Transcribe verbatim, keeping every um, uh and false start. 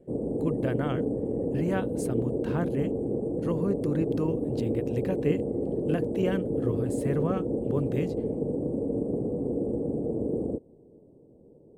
ᱠᱩᱴᱰᱟᱱᱟᱲ ᱨᱮᱭᱟᱜ ᱥᱟᱹᱢᱩᱫ ᱫᱷᱟᱨ ᱨᱮ ᱨᱚᱦᱚᱭ ᱫᱩᱨᱤᱵ ᱫᱚ ᱡᱮᱜᱮᱫ ᱞᱮᱠᱟᱛᱮ ᱞᱟᱹᱠᱛᱤᱭᱟᱱ ᱨᱚᱦᱚᱭ ᱥᱮᱨᱣᱟ ᱵᱚᱱᱫᱮᱡ ᱾